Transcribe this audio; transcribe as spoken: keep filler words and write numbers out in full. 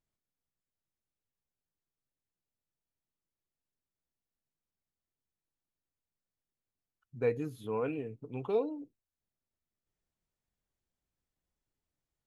Dead Zone? Nunca.